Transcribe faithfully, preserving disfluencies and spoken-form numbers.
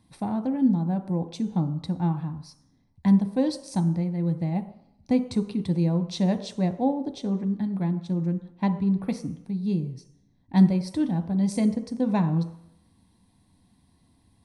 Father and Mother brought you home to our house, and the first Sunday they were there, they took you to the old church where all the children and grandchildren had been christened for years, and they stood up and assented to the vows